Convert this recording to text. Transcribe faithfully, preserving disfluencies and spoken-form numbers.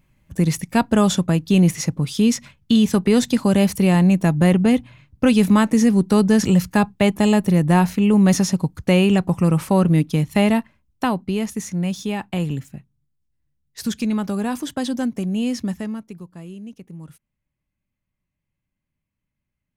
Χαρακτηριστικά πρόσωπα εκείνης της εποχής, η ηθοποιός και χορεύτρια Ανίτα Μπέρμπερ προγευμάτιζε βουτώντας λευκά πέταλα τριαντάφυλλου μέσα σε κοκτέιλ από χλωροφόρμιο και αιθέρα, τα οποία στη συνέχεια έγλυφε. Στους κινηματογράφους παίζονταν ταινίες με θέμα την κοκαίνη και τη μορφή.